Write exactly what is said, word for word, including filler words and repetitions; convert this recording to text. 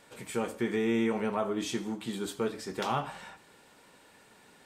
Culture F P V, on viendra voler chez vous, Kill the Spot, et cetera.